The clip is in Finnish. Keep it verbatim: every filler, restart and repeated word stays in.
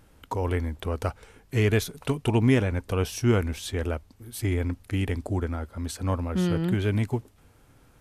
kun oli, niin tuota, ei edes tullut mieleen, että olisi syönyt siellä siihen viiden, kuuden aikaan, missä normaalisti mm-hmm. syöt. Kyllä se niin kuin